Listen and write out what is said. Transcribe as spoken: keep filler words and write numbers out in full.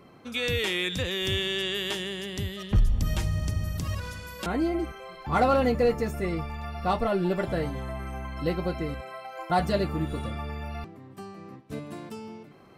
కానివ్వండి, ఆడవాళ్ళని ఎంకరేజ్ చేస్తే కాపురాలు నిలబడతాయి, లేకపోతే రాజ్యాలే కూలిపోతాయి.